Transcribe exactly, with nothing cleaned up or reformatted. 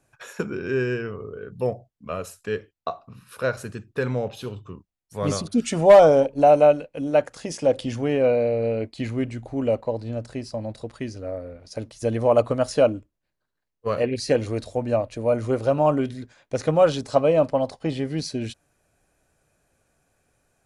Et, euh, bon, bah, c'était. Ah, frère, c'était tellement absurde que. Mais Voilà. surtout, tu vois, euh, la, la- l'actrice là qui jouait, euh, qui jouait du coup la coordinatrice en entreprise, là, euh, celle qu'ils allaient voir, la commerciale, Ouais. elle aussi, elle jouait trop bien. Tu vois, elle jouait vraiment le. le- Parce que moi, j'ai travaillé un peu en entreprise, j'ai vu ce,